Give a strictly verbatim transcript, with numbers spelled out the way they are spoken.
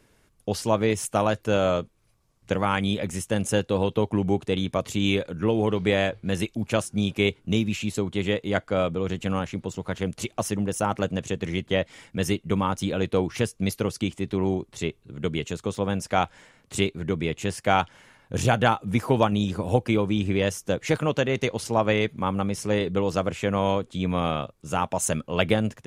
oslavy sta let trvání existence tohoto klubu, který patří dlouhodobě mezi účastníky nejvyšší soutěže, jak bylo řečeno naším posluchačem, sedmdesát tři let nepřetržitě, mezi domácí elitou šest mistrovských titulů, tři v době Československa, tři v době Česka, řada vychovaných hokejových hvězd. Všechno tedy ty oslavy, mám na mysli, bylo završeno tím zápasem legend,